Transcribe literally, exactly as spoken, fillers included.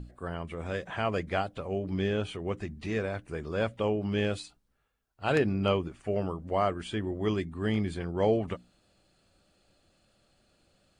backgrounds or how they got to Ole Miss or what they did after they left Ole Miss. I didn't know that former wide receiver Willie Green is enrolled